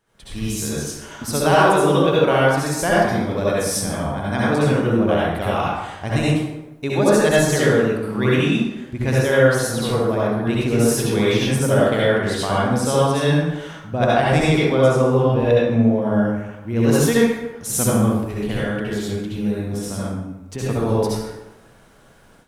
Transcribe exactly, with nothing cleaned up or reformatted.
to pieces. So that was a little bit what I was expecting with Let It Snow, and that wasn't really what I got. I think it wasn't necessarily gritty, because there are some sort of like ridiculous situations that our characters find themselves in, but I think it was a little bit more realistic. Some of the characters are dealing with some difficult